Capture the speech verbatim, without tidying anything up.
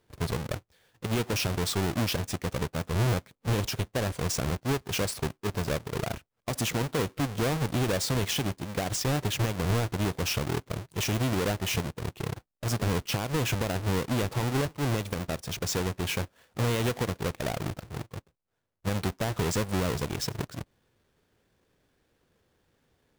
hozott be. Egy gyilkosságról szóló újságcikket adott át a nőnek, miért csak egy telefonszámot írt, és azt, hogy ötezer dollár. Azt is mondta, hogy tudja, hogy Iverson még segítik Garciát és Magnanót a gyilkosság óta, és hogy Rivierát is segíteni kéne. Ezután, hogy Charlie és a barátnője ilyet hangulatú negyven perces beszélgetése, amelyet gyakorlatilag elárultak magukat. Nem tudták, hogy az ef bé i az egészet végzi.